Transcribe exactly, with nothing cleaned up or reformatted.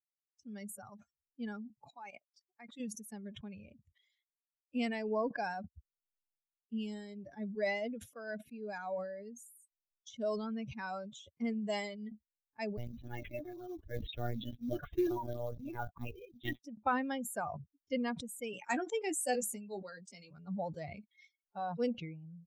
to myself, you know, quiet. Actually, it was December twenty-eighth. And I woke up and I read for a few hours, chilled on the couch, and then I went to my favorite little thrift store, just looked through the little, you know, I just by myself. Didn't have to say, I don't think I said a single word to anyone the whole day. Uh, went dream.